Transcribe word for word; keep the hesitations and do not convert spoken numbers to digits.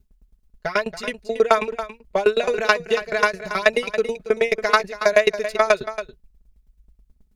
कांचीपुरम पल्लव राज्यक राजधानीक रूप में काज करैत छल।